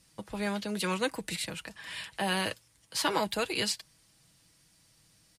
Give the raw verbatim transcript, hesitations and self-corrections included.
opowiem o tym, gdzie można kupić książkę. Sam autor jest